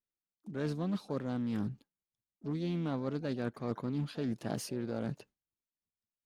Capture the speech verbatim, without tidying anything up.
رضوان خرمیان: روی این موارد اگر کار کنیم خیلی تأثیر دارد.